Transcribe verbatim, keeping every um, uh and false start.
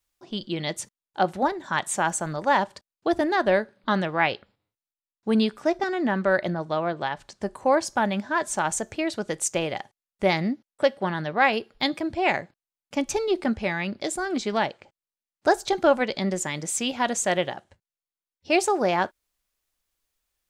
heat units of one hot sauce on the left with another on the right. When you click on a number in the lower left, the corresponding hot sauce appears with its data. Then, click one on the right and compare. Continue comparing as long as you like. Let's jump over to InDesign to see how to set it up. Here's a layout